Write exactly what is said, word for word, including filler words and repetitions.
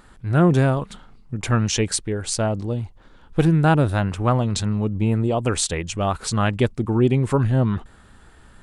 "No doubt," returned Shakespeare sadly. "But in that event, Wellington would be in the other stage box, and I'd get the greeting from him."